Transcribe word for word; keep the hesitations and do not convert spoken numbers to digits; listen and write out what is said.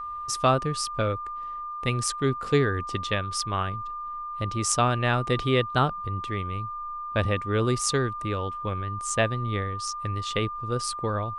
His father spoke. Things grew clearer to Jem's mind, and he saw now that he had not been dreaming, but had really served the old woman seven years in the shape of a squirrel.